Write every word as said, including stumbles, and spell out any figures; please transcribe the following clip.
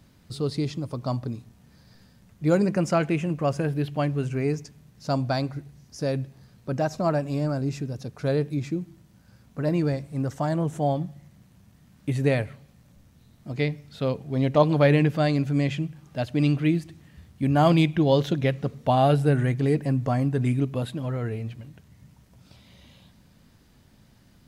association of a company. During the consultation process, this point was raised. Some bank said, but that's not an A M L issue, that's a credit issue. But anyway, in the final form, it's there. Okay? So when you're talking of identifying information, that's been increased. You now need to also get the powers that regulate and bind the legal person or arrangement.